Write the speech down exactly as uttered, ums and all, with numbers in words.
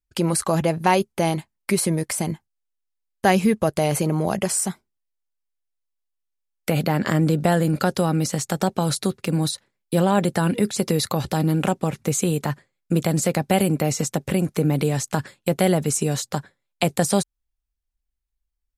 tutkimuskohde väitteen, kysymyksen tai hypoteesin muodossa. Tehdään Andy Bellin katoamisesta tapaustutkimus ja laaditaan yksityiskohtainen raportti siitä, miten sekä perinteisestä printtimediasta ja televisiosta että sosiaalisesta